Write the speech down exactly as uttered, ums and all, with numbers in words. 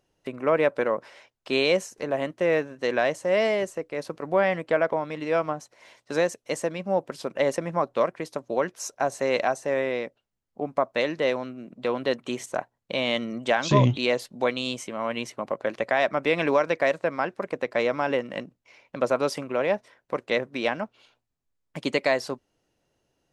sin gloria, pero que es el agente de la S S, que es súper bueno y que habla como mil idiomas. Entonces, ese mismo, perso- ese mismo actor, Christoph Waltz, hace, hace un papel de un, de un dentista en Django Sí, y es buenísimo, buenísimo papel. Te cae, más bien en lugar de caerte mal, porque te caía mal en, en, en Bastardos sin Gloria, porque es villano, aquí te cae